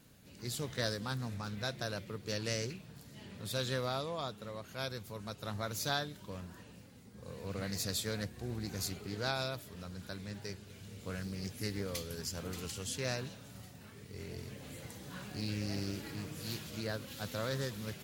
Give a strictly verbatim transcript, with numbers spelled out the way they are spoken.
Eso que además nos mandata la propia ley, nos ha llevado a trabajar en forma transversal con organizaciones públicas y privadas, fundamentalmente con el Ministerio de Desarrollo Social, eh, y, y, y a, a través de nuestro